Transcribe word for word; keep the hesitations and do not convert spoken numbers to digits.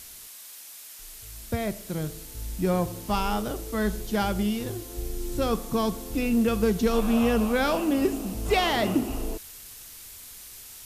Petrus, your father, first Javier, so-called king of the Jovian realm, is dead.